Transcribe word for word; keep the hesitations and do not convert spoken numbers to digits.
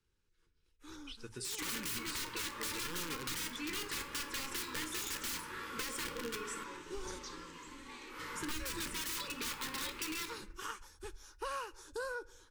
That the strangers